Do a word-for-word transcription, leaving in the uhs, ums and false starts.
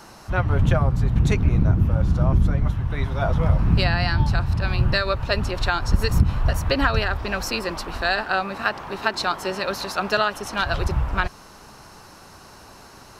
Number of chances, particularly in that first half, so you must be pleased with that as well. Yeah, I am chuffed. I mean, there were plenty of chances. It's that's been how we have been all season, to be fair. Um, we've had we've had chances. It was just I'm delighted tonight that we did manage.